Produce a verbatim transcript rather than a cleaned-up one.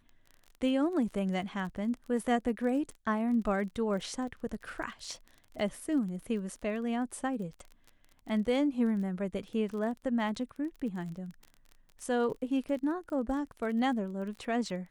The only thing that happened was that the great iron-barred door shut with a crash as soon as he was fairly outside it, and then he remembered that he had left the magic root behind him, so he could not go back for another load of treasure.